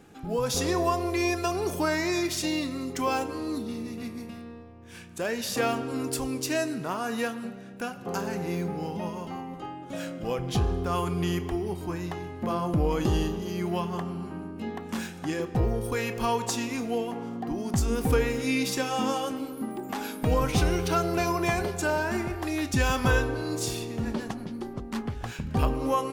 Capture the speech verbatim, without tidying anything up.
我希望你能回心转意，再像从前那样的爱我。我知道你不会把我遗忘，也不会抛弃我独自飞翔。我时常流连在你家门前，盼望